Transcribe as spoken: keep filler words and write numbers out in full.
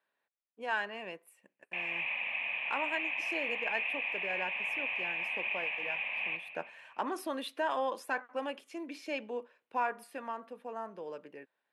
Yani, evet, eee, ama, hani, şeyle bir al çok da bir alakası yok yani sopayla sonuçta. Ama sonuçta o saklamak için bir şey bu pardösü, manto falan da olabilir.